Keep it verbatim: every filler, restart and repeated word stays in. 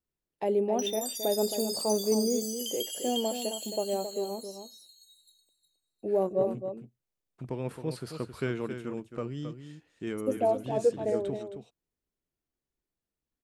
Elle est moins chère. Par exemple, si on prend Venise, c'est extrêmement cher comparé à Florence ou à Rome. Comparé en France, ce serait après genre l'équivalent de Paris et euh, les autres villes, c'est les autour.